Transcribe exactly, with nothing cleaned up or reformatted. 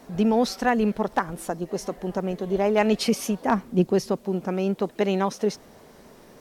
Dimostra l'importanza di questo appuntamento, direi la necessità di questo appuntamento per i nostri